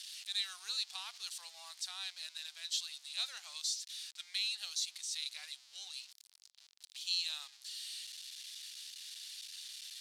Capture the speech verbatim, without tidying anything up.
And they were really popular for a long time, and then eventually the other host, the main host, you could say, a guy named Wooly, he, um,